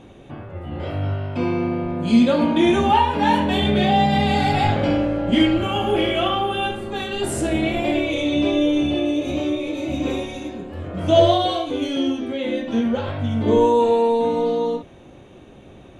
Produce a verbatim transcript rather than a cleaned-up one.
You don't need to worry, baby. You know we always been the same. Though you dread the rocky road.